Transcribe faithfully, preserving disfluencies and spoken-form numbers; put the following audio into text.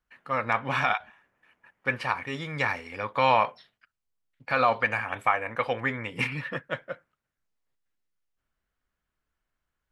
ก็นับว่าเป็นฉากที่ยิ่งใหญ่แล้วก็ถ้าเราเป็นทหารฝ่ายนั้นก็คงวิ่งหนี